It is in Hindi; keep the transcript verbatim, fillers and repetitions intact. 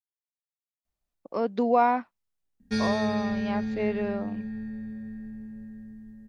अ, दुआ, अ, या फिर अ,